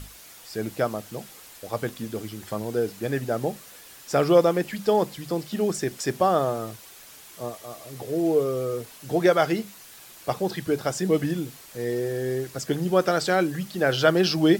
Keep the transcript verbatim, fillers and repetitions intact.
C'est le cas maintenant. On rappelle qu'il est d'origine finlandaise, bien évidemment. C'est un joueur d'un mètre quatre-vingts, quatre-vingts kilos. C'est, c'est pas un, un, un gros, euh, gros gabarit. Par contre, il peut être assez mobile. Et... Parce que le niveau international, lui qui n'a jamais joué,